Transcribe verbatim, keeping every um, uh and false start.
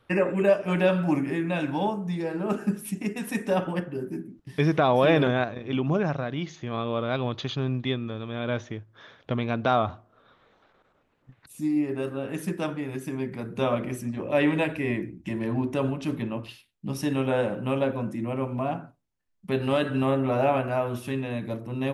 Era una, una hamburguesa, una albóndiga, ¿no? Sí, ese está bueno. ese- Ese estaba Sí, bueno, era- el humor era rarísimo, ¿verdad? Como, che, yo no entiendo, no me da gracia. Pero me encantaba. sí, era ra- ese también, ese me encantaba, qué sé yo. Hay una que, que me gusta mucho que no, no sé, no la, no la continuaron más, pero no, no la daban nada un sueño en el Cartoon